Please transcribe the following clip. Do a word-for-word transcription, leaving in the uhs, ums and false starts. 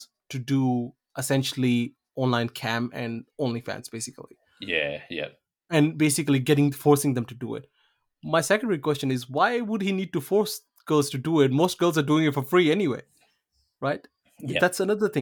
to do essentially online cam and OnlyFans, basically. Yeah, yeah. And basically getting forcing them to do it. My secondary question is, why would he need to force girls to do it? Most girls are doing it for free anyway, right? Yeah. That's another thing.